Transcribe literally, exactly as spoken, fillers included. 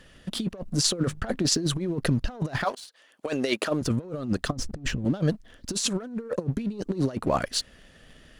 keep up this sort of practices, we will compel the House, when they come to vote on the constitutional amendment, to surrender obediently likewise.